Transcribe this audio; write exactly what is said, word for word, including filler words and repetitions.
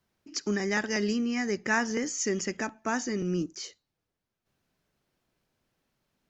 Una llarga línia de cases sense cap pas enmig.